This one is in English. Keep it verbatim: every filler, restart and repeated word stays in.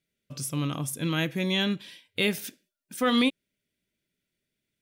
to someone else, in my opinion. If, for me,